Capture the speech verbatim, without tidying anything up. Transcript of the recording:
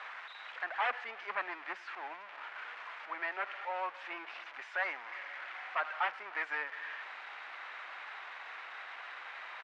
And I think even in this room, we may not all think the same, but I think there's a